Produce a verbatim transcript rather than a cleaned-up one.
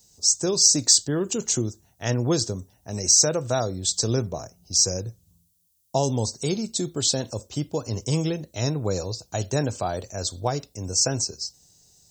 still seek spiritual truth and wisdom and a set of values to live by, he said. Almost eighty-two percent of people in England and Wales identified as white in the census.